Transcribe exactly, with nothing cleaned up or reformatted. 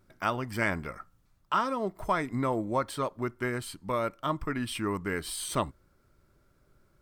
Alexander. I don't quite know what's up with this, but I'm pretty sure there's something.